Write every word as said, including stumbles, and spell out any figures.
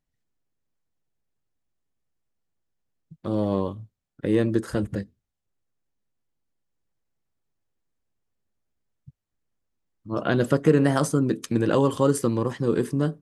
اه، ايام بيت خالتك. آه، انا فاكر ان احنا اصلا من, من الاول خالص لما رحنا وقفنا،